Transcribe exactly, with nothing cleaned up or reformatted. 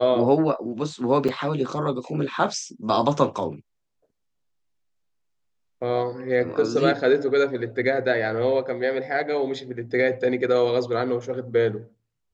اه. وهو وبص وهو بيحاول يخرج اخوه من الحبس بقى بطل قومي. اه، هي فاهم القصة بقى قصدي؟ خدته كده في الاتجاه ده، يعني هو كان بيعمل حاجة ومشي في الاتجاه التاني كده، هو غصب عنه مش واخد باله.